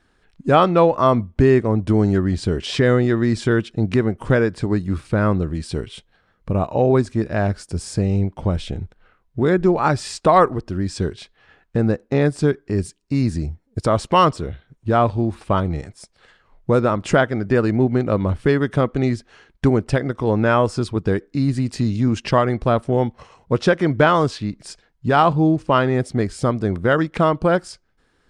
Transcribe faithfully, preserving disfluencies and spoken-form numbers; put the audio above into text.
Y'all know I'm big on doing your research, sharing your research, and giving credit to where you found the research. But I always get asked the same question. Where do I start with the research? And the answer is easy. It's our sponsor, Yahoo Finance. Whether I'm tracking the daily movement of my favorite companies, doing technical analysis with their easy-to-use charting platform, or checking balance sheets, Yahoo Finance makes something very complex